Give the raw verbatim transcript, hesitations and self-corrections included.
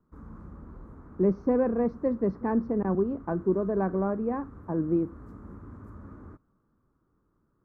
Les seves restes descansen avui al Turó de la Glòria a Lviv.